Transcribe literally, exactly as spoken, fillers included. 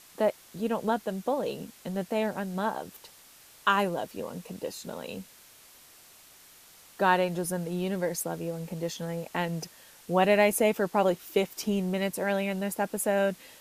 that you don't love them fully and that they are unloved. I love you unconditionally. God, angels, and the universe love you unconditionally. And what did I say for probably fifteen minutes earlier in this episode?